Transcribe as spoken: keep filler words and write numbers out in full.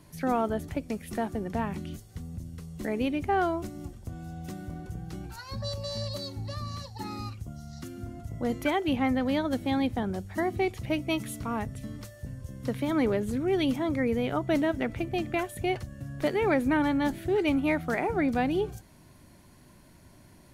Throw all this picnic stuff in the back. Ready to go. With Dad behind the wheel, the family found the perfect picnic spot. The family was really hungry. They opened up their picnic basket, but there was not enough food in here for everybody.